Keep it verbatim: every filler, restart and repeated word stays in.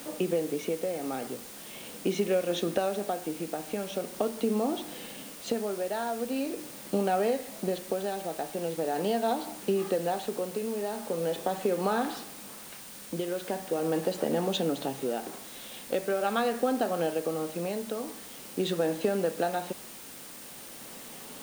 y veintisiete de mayo. Y si los resultados de participación son óptimos, se volverá a abrir una vez después de las vacaciones veraniegas y tendrá su continuidad con un espacio más de los que actualmente tenemos en nuestra ciudad. El programa que cuenta con el reconocimiento y subvención de Plan Nacional